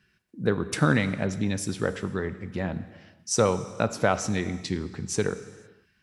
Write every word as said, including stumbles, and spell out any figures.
they're returning as Venus is retrograde again. So that's fascinating to consider.